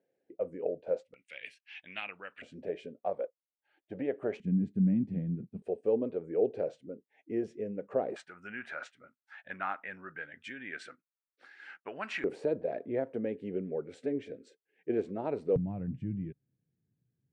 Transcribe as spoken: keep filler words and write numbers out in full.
of the Old Testament faith and not a representation of it. To be a Christian is to maintain that the fulfillment of the Old Testament is in the Christ of the New Testament and not in Rabbinic Judaism. But once you have said that, you have to make even more distinctions. It is not as though modern Judaism